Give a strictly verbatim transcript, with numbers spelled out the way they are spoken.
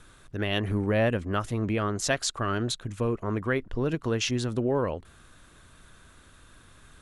The man who read of nothing beyond sex crimes could vote on the great political issues of the world.